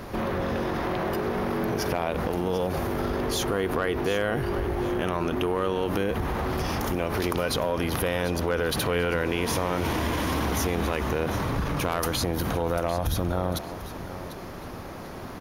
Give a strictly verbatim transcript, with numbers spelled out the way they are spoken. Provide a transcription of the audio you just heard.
It's got a little scrape right there and on the door a little bit. You know, pretty much all these vans, whether it's Toyota or Nissan, it seems like the driver seems to pull that off somehow.